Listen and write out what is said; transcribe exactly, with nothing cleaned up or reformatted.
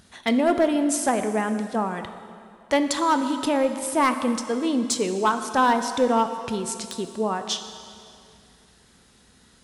and nobody in sight around the yard. Then Tom he carried the sack into the lean-to, whilst I stood off a piece to keep watch.